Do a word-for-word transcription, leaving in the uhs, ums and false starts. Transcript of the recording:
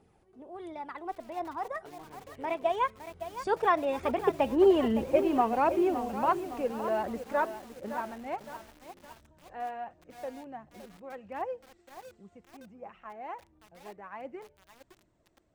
نقول معلومه طبيه النهارده المره الجايه. شكرا لخبيره التجميل ايدي مغربي والماسك السكراب اللي عملناه. آه استنونا الاسبوع الجاي وستين دقيقه حياه غدا عادل.